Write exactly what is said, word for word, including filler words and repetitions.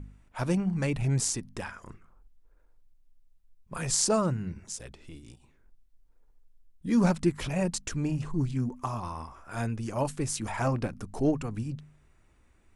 Having made him sit down, "My son," said he, "you have declared to me who you are, and the office you held at the court of Egypt.